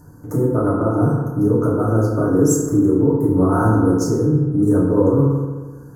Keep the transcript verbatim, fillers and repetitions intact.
Ke bakabaka nyo Kabaka's Palace kiyubo i mwaka alip acel mia aboro